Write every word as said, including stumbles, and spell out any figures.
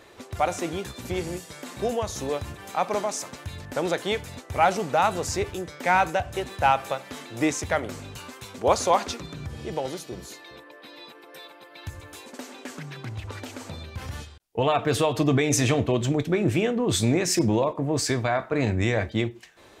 para seguir firme rumo à sua aprovação. Estamos aqui para ajudar você em cada etapa desse caminho. Boa sorte e bons estudos! Olá pessoal, tudo bem? Sejam todos muito bem-vindos. Nesse bloco você vai aprender aqui